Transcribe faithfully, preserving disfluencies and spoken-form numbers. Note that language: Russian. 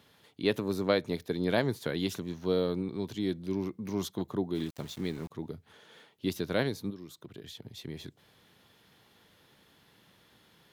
И это вызывает некоторое неравенство. А если в, внутри друж, дружеского круга или там семейного круга есть это равенство, ну, дружеского, прежде всего, семья все-таки.